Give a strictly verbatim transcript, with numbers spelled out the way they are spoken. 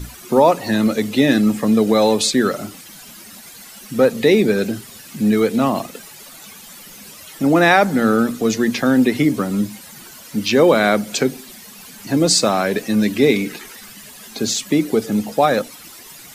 brought him again from the well of Sirah. But David knew it not. And when Abner was returned to Hebron, Joab took him aside in the gate to speak with him quietly.